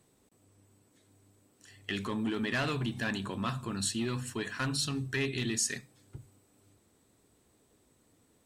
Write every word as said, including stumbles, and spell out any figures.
El conglomerado británico más conocido fue Hanson P L C.